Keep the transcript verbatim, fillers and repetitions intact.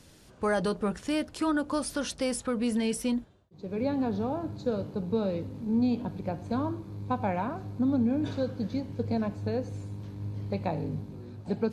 Por a do të përkthehet kjo në kosto shtesë për biznesin? Qeveria angazhohet që të bëj një aplikacion pa para në mënyrë që të gjithë të kenë akses tek ai.